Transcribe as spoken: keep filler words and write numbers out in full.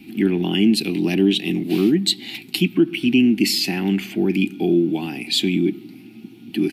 your lines of letters and words, keep repeating the sound for the O Y. So you would do a